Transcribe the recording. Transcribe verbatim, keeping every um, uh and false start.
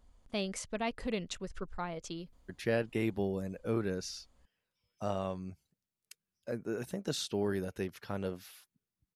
Thanks, but I couldn't with propriety. For Chad Gable and Otis, um, I, I think the story that they've kind of